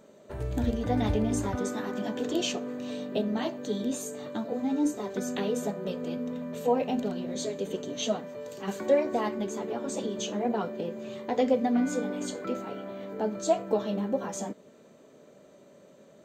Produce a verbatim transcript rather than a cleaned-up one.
Makikita natin yung status ng ating application. In my case, ang una niyang status ay submitted for employer certification. After that, nagsabi ako sa H R about it at agad naman sila na-certify. Pag-check ko kinabukasan,